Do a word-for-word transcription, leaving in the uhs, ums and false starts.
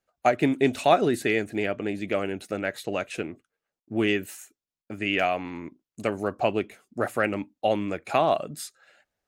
I can entirely see Anthony Albanese going into the next election with the um the Republic referendum on the cards,